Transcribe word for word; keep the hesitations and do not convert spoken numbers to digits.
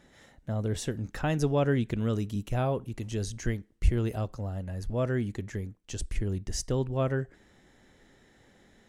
Now, there are certain kinds of water you can really geek out. You could just drink purely alkalinized water. You could drink just purely distilled water.